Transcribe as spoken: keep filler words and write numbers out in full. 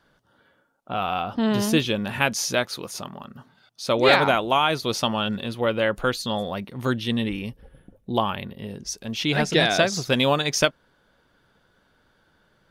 uh, mm. decision had sex with someone. So wherever yeah. that lies with someone is where their personal like virginity line is, and she hasn't had sex with anyone except